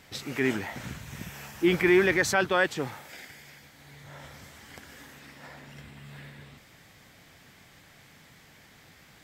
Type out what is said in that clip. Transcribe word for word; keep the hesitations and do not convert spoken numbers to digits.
Es increíble. Increíble qué salto ha hecho.